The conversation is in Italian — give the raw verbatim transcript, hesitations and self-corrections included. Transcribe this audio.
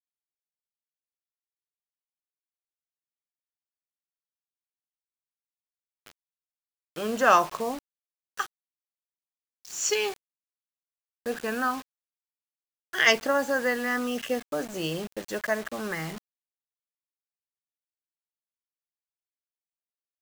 Un gioco? Ah, sì, perché no? Ah, hai trovato delle amiche così per giocare con me?